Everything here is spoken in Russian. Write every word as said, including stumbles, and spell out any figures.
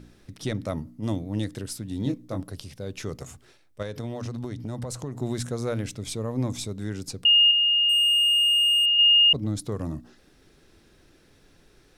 Кем там, ну, у некоторых судей нет там каких-то отчетов, поэтому может быть. Но поскольку вы сказали, что все равно все движется в одну сторону,